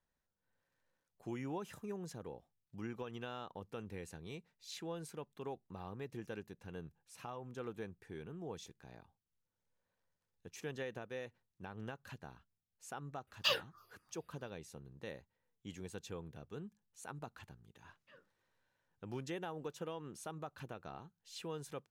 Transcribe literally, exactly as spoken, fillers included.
고유어 형용사로 물건이나 어떤 대상이 시원스럽도록 마음에 들다를 뜻하는 사음절로 된 표현은 무엇일까요? 출연자의 답에 낙낙하다, 쌈박하다, 흡족하다가 있었는데 이 중에서 정답은 쌈박하다입니다. 문제에 나온 것처럼 쌈박하다가 시원스럽게